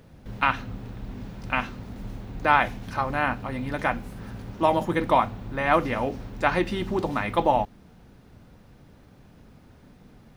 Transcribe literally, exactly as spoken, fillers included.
อ่ะอ่ะได้คราวหน้าเอาอย่างนี้แล้วกันลองมาคุยกันก่อนแล้วเดี๋ยวจะให้พี่พูดตรงไหนก็บอก